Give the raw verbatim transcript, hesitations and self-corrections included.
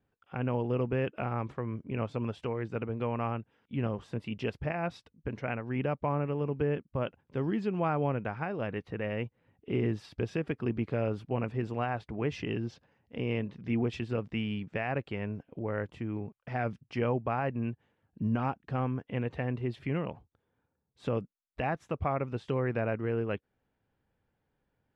I know a little bit um, from, you know, some of the stories that have been going on, you know, since he just passed. Been trying to read up on it a little bit. But the reason why I wanted to highlight it today is specifically because one of his last wishes and the wishes of the Vatican were to have Joe Biden not come and attend his funeral. So that's the part of the story that I'd really like.